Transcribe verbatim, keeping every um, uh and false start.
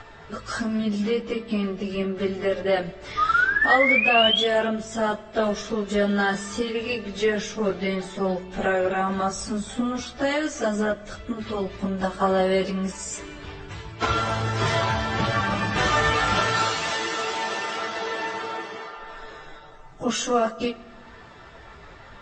милдет экендигин билдирди. Алдыда жарым саатта ушул жана сергек жашоо ден соолук программасын сунуштайбыз. Азаттыктын толкунда кала бериңиз. Кош убакыт